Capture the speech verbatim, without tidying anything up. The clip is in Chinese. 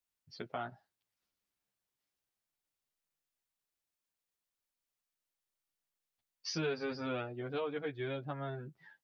吃饭。是是是，有时候就会觉得他们